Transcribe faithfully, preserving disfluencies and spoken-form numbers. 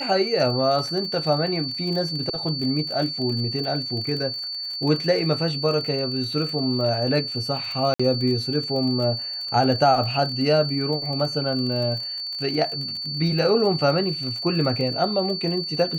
حقيقة، ما اصل انت فاهماني، في ناس بتاخد بالمية الف والميتين الف وكده، وتلاقي ما فيهاش بركة، يا بيصرفهم علاج في صحة، يا بيصرفهم على تعب حد، يا بيروحوا مثلا في، يا بيلاقوا لهم فاهماني في في كل مكان. اما ممكن انت تاخدي